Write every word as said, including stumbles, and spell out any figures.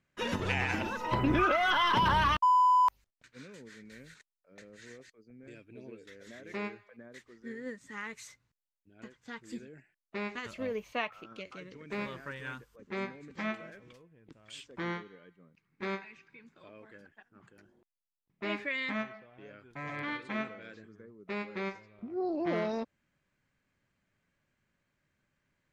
Vanilla was in there. Uh, who else was in there? Yeah, Vanilla was, was there. Fanatic, Fanatic was there. This is Sax. Fanatic, sexy. There? That's uh, really sexy. Uh, Get it. Hello, Freya. Like the moment you left, hello, a second later I joined. Ice cream cone. Oh, okay, okay. Hey, friend. Yeah. Was there with the